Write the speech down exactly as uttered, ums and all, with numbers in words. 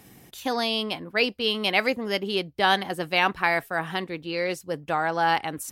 killing and raping and everything that he had done as a vampire for a hundred years with Darla and